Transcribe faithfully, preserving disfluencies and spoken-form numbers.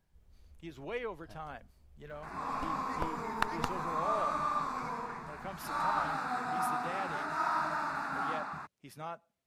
He's way over time. You know, he, he, he's overall, when it comes to time, he's the daddy, but yet he's not